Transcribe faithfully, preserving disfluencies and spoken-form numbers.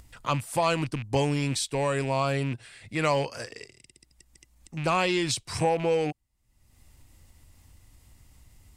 I'm fine with the bullying storyline. You know, Nia's promo